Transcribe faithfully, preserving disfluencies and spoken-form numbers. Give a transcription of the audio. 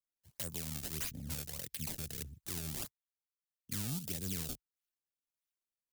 Everyone is listening, no way I consider doing it. You get it all.